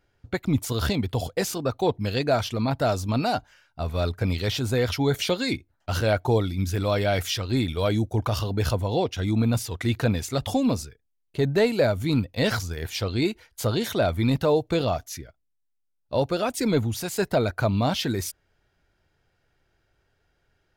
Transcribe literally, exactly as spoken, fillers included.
לספק מצרכים בתוך עשר דקות מרגע השלמת ההזמנה, אבל כנראה שזה איכשהו אפשרי. אחרי הכל, אם זה לא היה אפשרי, לא היו כל כך הרבה חברות שהיו מנסות להיכנס לתחום הזה. כדי להבין איך זה אפשרי, צריך להבין את האופרציה. האופרציה מבוססת על הקמה של